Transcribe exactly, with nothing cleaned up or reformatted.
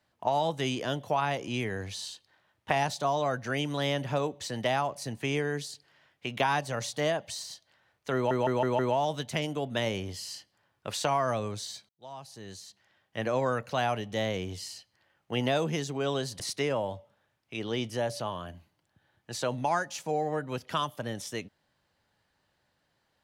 all the unquiet years. Past all our dreamland hopes and doubts and fears, he guides our steps through, through, through all the tangled maze of sorrows, losses, and o'er-clouded days. We know his will is still, he leads us on. And so march forward with confidence that